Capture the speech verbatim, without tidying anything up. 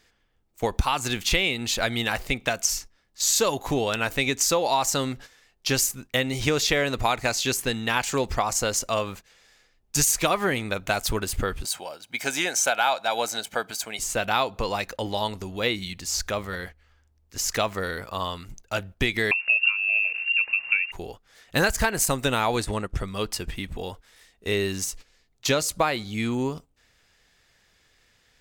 for positive change, I mean, I think that's so cool. And I think it's so awesome. Just, and he'll share in the podcast just the natural process of discovering that that's what his purpose was, because he didn't set out, that wasn't his purpose when he set out, but like along the way you discover discover um a bigger cool. And that's kind of something I always want to promote to people, is just by you